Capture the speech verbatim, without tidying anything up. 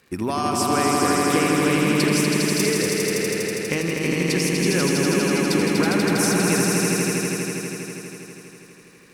He lost weight or gained weight, he just did it. And he just, you know, leaned into it rather than seeing it